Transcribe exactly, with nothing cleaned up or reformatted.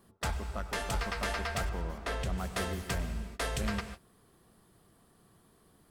Taco, taco, taco, taco, taco, chama que ele vem, vem.